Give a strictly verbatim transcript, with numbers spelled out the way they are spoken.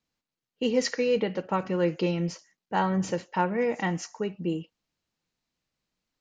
He has created the popular games Balance of Power and Squigby.